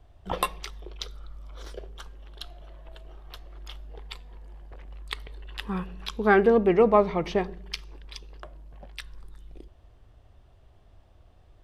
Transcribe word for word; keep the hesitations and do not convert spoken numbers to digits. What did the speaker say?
啊，我感觉这个比肉包子好吃。